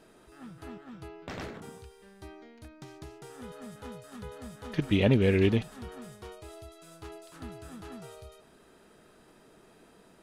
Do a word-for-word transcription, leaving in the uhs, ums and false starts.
Could be anywhere, really.